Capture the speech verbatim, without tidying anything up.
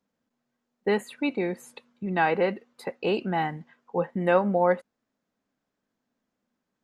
This reduced United to eight men with no more